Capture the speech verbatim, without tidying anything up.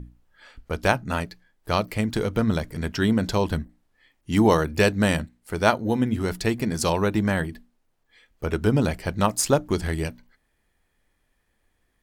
But that night God came to Abimelech in a dream and told him, "You are a dead man, for that woman you have taken is already married." But Abimelech had not slept with her yet.